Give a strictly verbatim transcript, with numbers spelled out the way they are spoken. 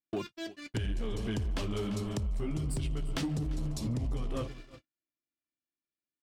Und mehrere Pallen füllen sich mit Blut und Nougat ab.